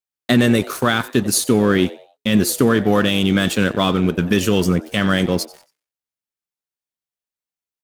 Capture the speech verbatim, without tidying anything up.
and then they crafted the story and the storyboarding, and you mentioned it, Robin, with the visuals and the camera angles.